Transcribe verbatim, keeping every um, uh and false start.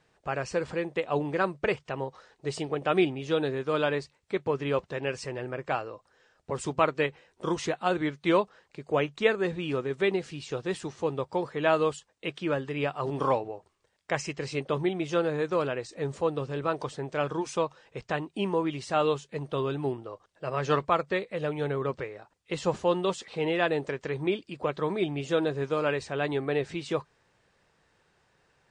para hacer frente a un gran préstamo de cincuenta mil millones de dólares que podría obtenerse en el mercado. Por su parte, Rusia advirtió que cualquier desvío de beneficios de sus fondos congelados equivaldría a un robo. Casi trescientos mil millones de dólares en fondos del Banco Central ruso están inmovilizados en todo el mundo, la mayor parte en la Unión Europea. Esos fondos generan entre tres mil y cuatro mil millones de dólares al año en beneficios